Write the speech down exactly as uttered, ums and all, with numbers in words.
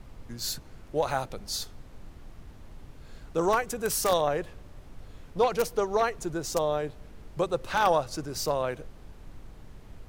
what happens. The right to decide, not just the right to decide, but the power to decide